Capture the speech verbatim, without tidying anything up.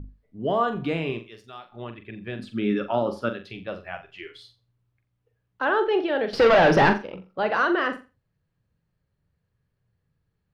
One game is not going to convince me that all of a sudden a team doesn't have the juice. I don't think you understood what I was asking. Like, I'm asking.